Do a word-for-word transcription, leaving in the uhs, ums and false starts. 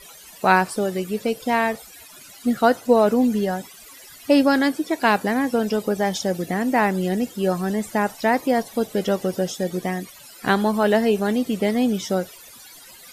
با افسردگی فکر کرد میخواد بارون بیاد. حیواناتی که قبلا از آنجا گذشته بودند در میان گیاهان سبز ردی از خود به جا گذاشته بودند، اما حالا حیوانی دیده نمیشد.